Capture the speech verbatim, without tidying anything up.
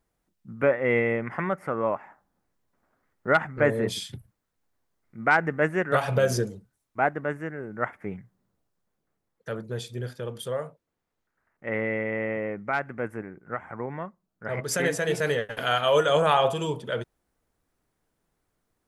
ب... آه، محمد صلاح راح بازل. ماشي. بعد بازل راح راح فين؟ بازل. بعد بازل راح فين؟ طب ماشي، اديني اختيارات بسرعة. آه بعد بازل راح روما، راح طب ثانية ثانية تشيلسي. ثانية، أقول أقولها على طول وبتبقى